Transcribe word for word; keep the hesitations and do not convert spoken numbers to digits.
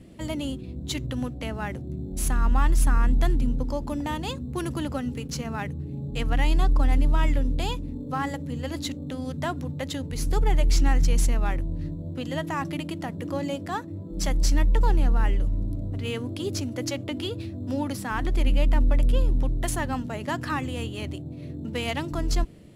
వాళ్ళని చుట్టుముట్టేవాడు. సామాను శాంతం దింపుకోకుండానే పునుకులు కొనిపించేవాడు. ఎవరైనా కొనని వాళ్ళుంటే వాళ్ళ పిల్లల చుట్టూతా బుట్ట చూపిస్తూ ప్రదక్షిణాలు చేసేవాడు. పిల్లల తాకిడికి తట్టుకోలేక చచ్చినట్టు కొనేవాళ్ళు. రేవుకి చింత చెట్టుకి మూడు సార్లు తిరిగేటప్పటికి బుట్ట సగం పైగా ఖాళీ అయ్యేది. బేరం కొంచెం